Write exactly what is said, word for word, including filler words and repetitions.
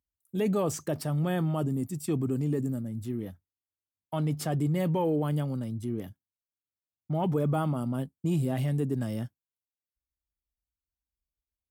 Lagos kacha nwee mmadụ n'etiti obodo niile dị na Naịjirịa. Ọnịcha dị n'ebe ọwụwa anyanwụ Naịjirịa, ma ọ bụ ebe a ma ama n'ihi ahịa ndị dị na ya.